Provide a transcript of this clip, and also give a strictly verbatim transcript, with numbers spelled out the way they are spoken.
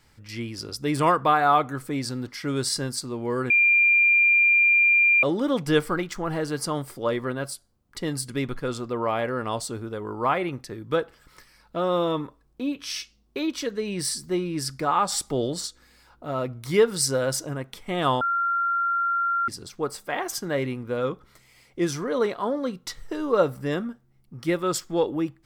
Jesus. These aren't biographies in the truest sense of the word. A little different. Each one has its own flavor, and that tends to be because of the writer and also who they were writing to. But um, each each of these these Gospels uh, gives us an account of Jesus. What's fascinating, though, is really only two of them give us what we